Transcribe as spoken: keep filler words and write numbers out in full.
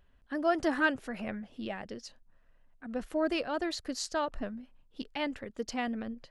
"I'm going to hunt for him," he added. And before the others could stop him, he entered the tenement.